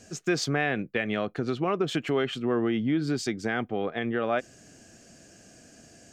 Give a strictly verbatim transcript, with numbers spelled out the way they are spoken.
is this man, Danielle? Because it's one of those situations where we use this example and you're like,